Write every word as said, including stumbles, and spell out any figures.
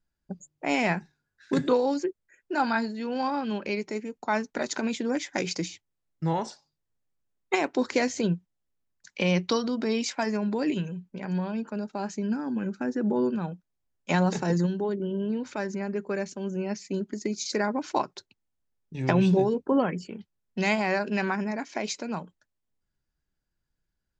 É, o doze. Não, mas de um ano ele teve quase praticamente duas festas. Nossa. É, porque assim, é, todo mês fazia um bolinho. Minha mãe, quando eu falo assim, não, mãe, não fazer bolo não. Ela fazia um bolinho, fazia uma decoraçãozinha simples e a gente tirava foto. É um Justo. bolo pulante, né? Era, né, mas não era festa, não.